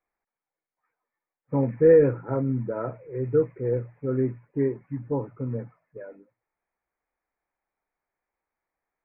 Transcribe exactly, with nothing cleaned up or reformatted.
Son père Hamda est docker sur les quais du port commercial.